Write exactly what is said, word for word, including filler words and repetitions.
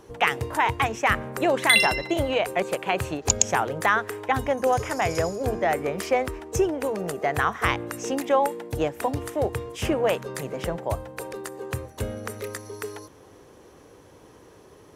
赶快按下右上角的订阅，而且开启小铃铛，让更多看板人物的人生进入你的脑海，心中也丰富趣味你的生活。